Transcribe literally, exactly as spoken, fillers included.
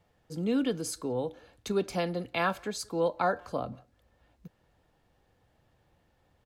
new to the school to attend an after-school art club.